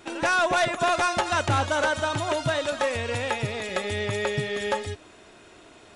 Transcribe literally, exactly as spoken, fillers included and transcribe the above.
వైభవంగా దసరథము బయలుదేరే